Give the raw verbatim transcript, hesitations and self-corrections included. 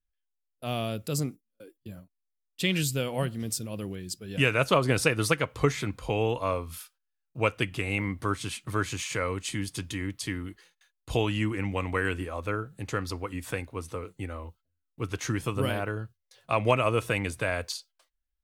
uh, doesn't, uh, you know, changes the arguments in other ways. But yeah, yeah, that's what I was gonna say. There's like a push and pull of what the game versus versus show choose to do to pull you in one way or the other in terms of what you think was the, you know, was the truth of the right. matter. Um, one other thing is that